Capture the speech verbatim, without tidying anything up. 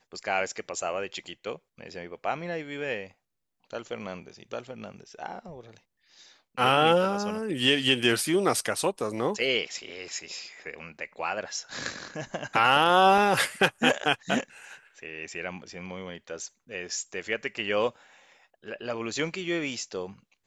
Pues cada vez que pasaba de chiquito, me decía mi papá, mira, ahí vive tal Fernández y tal Fernández. Ah, órale. Muy bonita la zona. Ah, y, y en Divertido unas casotas, ¿no? Sí, sí, sí, sí, de, un- de cuadras. Ah, Sí, sí, eran sí, muy bonitas. Este, fíjate que yo, la, la evolución que yo he visto